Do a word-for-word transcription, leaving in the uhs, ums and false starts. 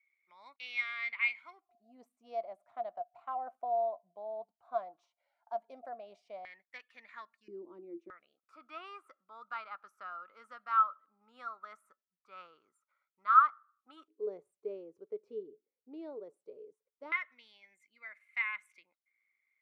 And I hope you see it as kind of a powerful, bold punch of information that can help you on your journey. Today's Bold Bite episode is about meal-less days, not meatless days with a T. Meal-less days. That means you are fasting.